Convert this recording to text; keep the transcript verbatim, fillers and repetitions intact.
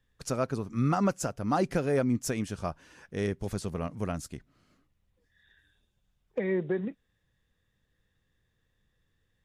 קצרה כזאת, מה מצאת? מה עיקרי הממצאים שלך, פרופסור וולנסקי?